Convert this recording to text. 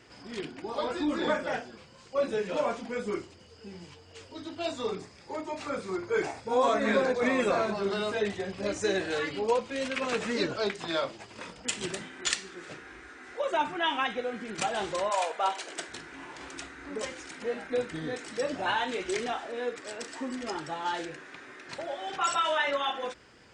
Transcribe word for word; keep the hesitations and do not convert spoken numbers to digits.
Quanto pessoas? Oito pessoas. Oito pessoas. Boa, minha comida. Não seja, vou pedir vazio. Uzafuna ngaje lo mpini bhala ngoba lengane lena ekhulunywa ngayo ubaba wayo wabo